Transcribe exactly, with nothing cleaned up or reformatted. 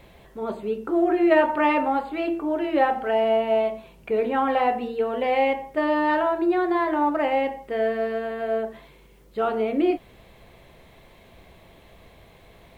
M'en suis couru après, m'en suis couru après, cueillant la violette, allant mis en allant vrette. J'en ai mis